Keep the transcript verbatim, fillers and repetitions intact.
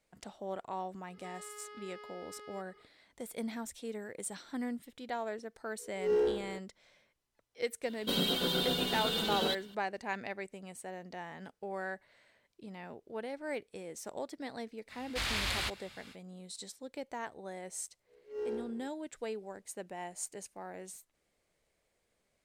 to hold all of my guests' vehicles, or this in-house caterer is one hundred fifty dollars a person and it's going to be fifty thousand dollars by the time everything is said and done, or, you know, whatever it is. So ultimately, if you're kind of between a couple different venues, just look at that list and you'll know which way works the best as far as